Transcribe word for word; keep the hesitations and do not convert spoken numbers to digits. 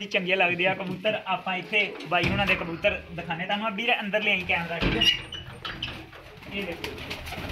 चंगे लगते हैं कबूतर। आप इतने बाई हुणां दे कबूतर दिखाने तुहानूं। वीर अंदर ले आई कैमरा, ठीक है। ये देखो